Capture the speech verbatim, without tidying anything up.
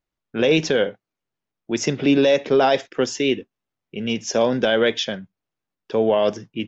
Later, we simply let life proceed in its own direction toward its